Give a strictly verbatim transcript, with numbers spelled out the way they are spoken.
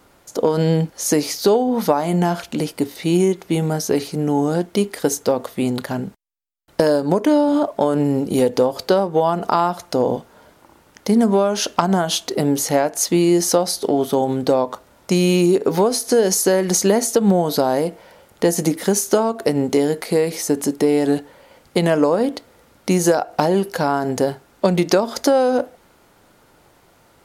und sich so weihnachtlich gefühlt, wie man sich nur die Christtag fühlen kann. Äh, Mutter und ihre Tochter waren auch da. Denen war ich anders im Herz wie sonst auch so am Tag. Die wusste, es soll das letzte Mal sein, dass sie die Christtag in der Kirche sitzen dere, in der Leut, diese all kannte. Und die Tochter